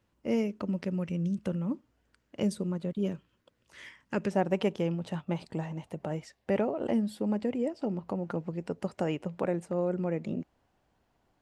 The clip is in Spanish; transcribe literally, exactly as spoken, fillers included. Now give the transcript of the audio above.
eh, como que morenito, ¿no? En su mayoría. A pesar de que aquí hay muchas mezclas en este país, pero en su mayoría somos como que un poquito tostaditos por el sol, morenitos.